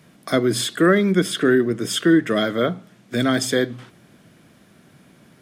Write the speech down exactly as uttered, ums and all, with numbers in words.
I was screwing the screw with the screwdriver, then I said,